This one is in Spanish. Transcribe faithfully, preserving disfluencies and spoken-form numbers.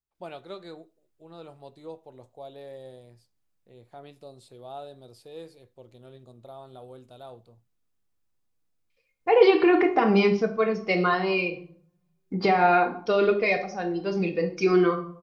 Bueno, creo que u- uno de los motivos por los cuales eh, Hamilton se va de Mercedes es porque no le encontraban la vuelta al auto. Pero yo creo que también fue por el tema de ya todo lo que había pasado en el dos mil veintiuno.